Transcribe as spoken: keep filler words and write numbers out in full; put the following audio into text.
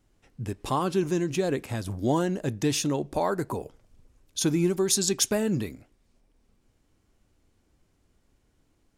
The positive energetic has one additional particle. So the universe is expanding.